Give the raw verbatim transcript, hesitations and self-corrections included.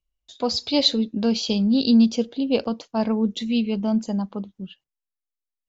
"Pospieszył do sieni i niecierpliwie otwarł drzwi wiodące na podwórze."